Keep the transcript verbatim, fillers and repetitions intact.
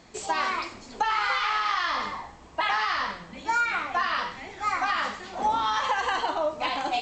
Pan. Pan. Pan. Pan. Pan. Wow.